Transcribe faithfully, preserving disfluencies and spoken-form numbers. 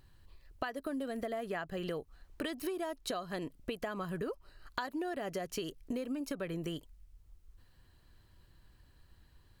పదకొండు వందల యాభైలో పృథ్వీరాజ్ చౌహాన్ పితామహుడు అర్నోరాజాచే నిర్మించబడింది.